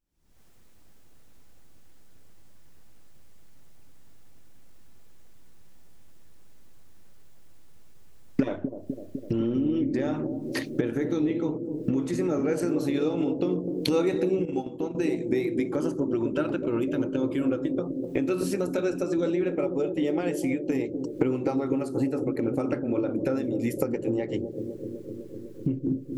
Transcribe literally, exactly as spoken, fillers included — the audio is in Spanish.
Claro. Mm, ya, perfecto, Nico. Muchísimas gracias, nos ayudó un montón. Todavía tengo un montón de, de, de cosas por preguntarte, pero ahorita me tengo que ir un ratito. Entonces, si más tarde estás igual libre para poderte llamar y seguirte preguntando algunas cositas, porque me falta como la mitad de mi lista que tenía aquí.